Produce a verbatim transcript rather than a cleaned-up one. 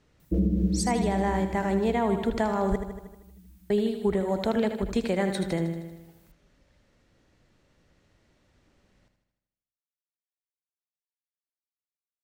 Zaila da eta gainera ohituta gaude gure gotorlekutik erantzuten.